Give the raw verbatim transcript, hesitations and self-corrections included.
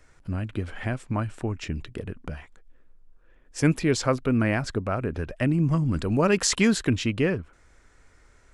and I'd give half my fortune to get it back. Cynthia's husband may ask about it at any moment, and what excuse can she give?